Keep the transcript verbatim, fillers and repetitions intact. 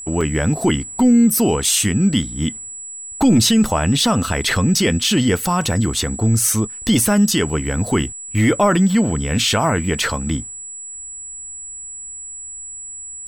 委员会工作巡礼。共青团上海城建置业发展有限公司第三届委员会于二零一五年十二月成立。